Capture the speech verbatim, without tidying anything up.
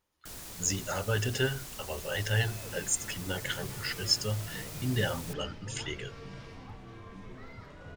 Sie arbeitete aber weiterhin als Kinderkrankenschwester in der ambulanten Pflege.